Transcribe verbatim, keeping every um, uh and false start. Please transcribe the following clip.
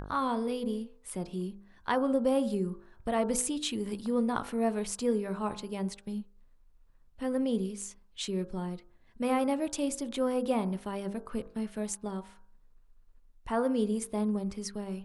"Ah, lady," said he, "I will obey you, but I beseech you that you will not forever steel your heart against me." "Palamedes," she replied, "may I never taste of joy again if I ever quit my first love." Palamedes then went his way.